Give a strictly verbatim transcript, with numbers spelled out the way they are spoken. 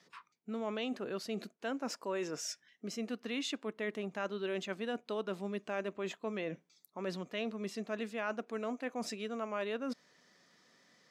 No momento, eu sinto tantas coisas. Me sinto triste por ter tentado durante a vida toda vomitar depois de comer. Ao mesmo tempo, me sinto aliviada por não ter conseguido na maioria das